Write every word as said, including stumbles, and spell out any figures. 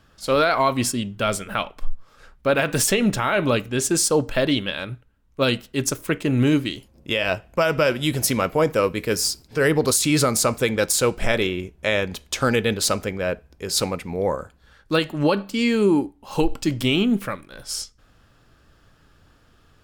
So that obviously doesn't help. But at the same time, like, this is so petty, man. Like, it's a freaking movie. Yeah, but but you can see my point, though, because they're able to seize on something that's so petty and turn it into something that is so much more. Like, what do you hope to gain from this?